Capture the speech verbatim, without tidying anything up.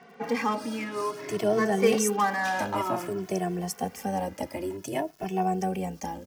to help you. Tirol de l'est també fa frontera amb l'estat federat de Caríntia per la banda oriental.